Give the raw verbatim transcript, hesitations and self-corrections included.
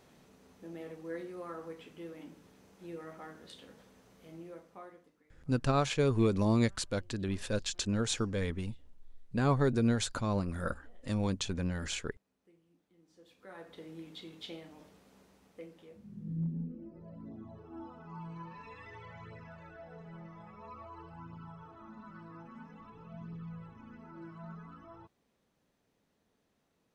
No matter where you are or what you're doing, you are a harvester, and you are part of the great... Natasha, who had long expected to be fetched to nurse her baby, now heard the nurse calling her and went to the nursery. And subscribe to the YouTube channel. Thank you.